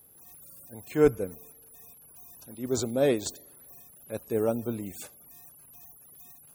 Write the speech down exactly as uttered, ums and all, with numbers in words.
and cured them. And he was amazed at their unbelief.